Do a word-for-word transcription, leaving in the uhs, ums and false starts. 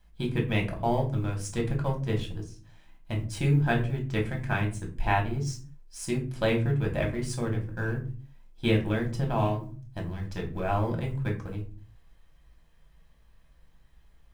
He could make all the most difficult dishes, and two hundred different kinds of patties, soup flavored with every sort of herb. He had learnt it all, and learnt it well and quickly.